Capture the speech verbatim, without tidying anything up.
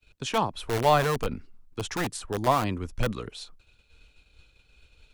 The shops were wide open. The streets were lined with peddlers.